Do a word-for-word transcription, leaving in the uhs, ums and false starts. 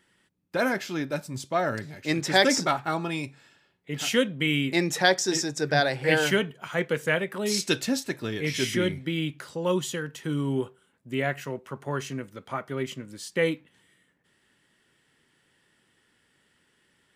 That actually, that's inspiring, actually. In Texas, think about how many... It should be... In Texas, it, it's about a hair... It should, hypothetically... Statistically, it, it should, should be... be closer to the actual proportion of the population of the state.